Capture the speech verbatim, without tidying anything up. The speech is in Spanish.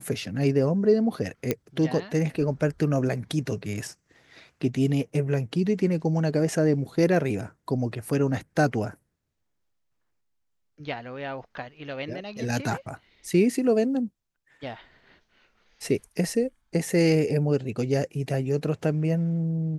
fashion, hay de hombre y de mujer. Eh, tú co- ¿Ya? tienes que comprarte uno blanquito que es, que tiene, es blanquito y tiene como una cabeza de mujer arriba, como que fuera una estatua, Ya, lo voy a buscar. ¿Y lo ¿ya? venden aquí En en la Chile? tapa. Sí, sí lo venden. Ya. Sí, ese, ese es muy rico. Ya, y hay otros también